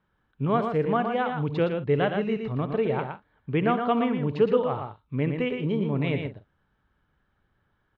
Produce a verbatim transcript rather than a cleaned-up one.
ᱱᱚᱣᱟ ᱥᱮᱨᱢᱟ ᱨᱮᱭᱟᱜ ᱢᱩᱪᱟᱹᱫ ᱫᱮᱞᱟᱫᱤᱞᱤ ᱛᱷᱚᱱᱚᱛ ᱨᱮᱭᱟᱜ ᱵᱮᱱᱟᱣ ᱠᱟᱹᱢᱤ ᱢᱩᱪᱟᱹᱫᱚᱜᱼᱟ ᱢᱮᱱᱛᱮ ᱤᱧᱤᱧ ᱢᱚᱱᱮᱭᱮᱫᱟ ᱾